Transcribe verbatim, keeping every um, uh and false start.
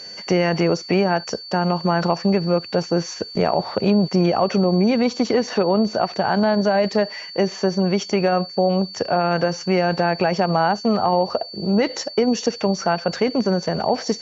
Der D O S B hat da nochmal darauf hingewirkt, dass es ja auch ihm die Autonomie wichtig ist. Für uns auf der anderen Seite ist es ein wichtiger Punkt, dass wir da gleichermaßen auch mit im Stiftungsrat vertreten sind. Es ist ja ein Aufsichtsrat.